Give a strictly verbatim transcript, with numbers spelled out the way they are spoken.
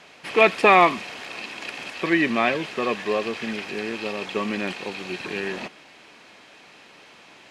We've got um, three males that are brothers in this area that are dominant over this area.